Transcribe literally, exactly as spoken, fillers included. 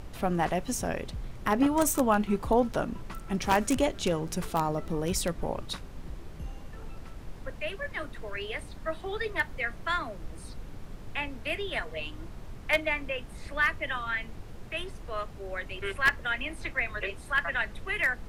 from that episode. Abby was the one who called them and tried to get Jill to file a police report. But they were notorious for holding up their phones and videoing, and then they'd slap it on Facebook, or they'd slap it on Instagram, or they'd slap it on Twitter,